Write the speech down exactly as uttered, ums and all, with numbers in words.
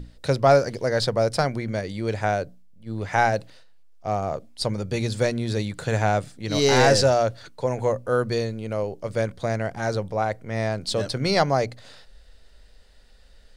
because by like, like I said, by the time we met, you had had you had uh, some of the biggest venues that you could have, you know, yeah. as a quote unquote urban, you know, event planner, as a black man. So yep. to me, I'm like,